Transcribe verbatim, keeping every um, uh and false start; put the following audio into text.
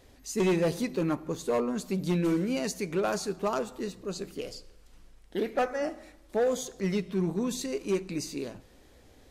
στη διδαχή των Αποστόλων, στην κοινωνία, στην κλάση του Άσου και στις προσευχές. Και είπαμε πώς λειτουργούσε η Εκκλησία.